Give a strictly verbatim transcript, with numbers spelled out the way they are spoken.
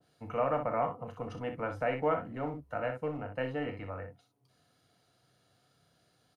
incloure, però, els consumibles d'aigua, llum, telèfon, neteja i equivalents.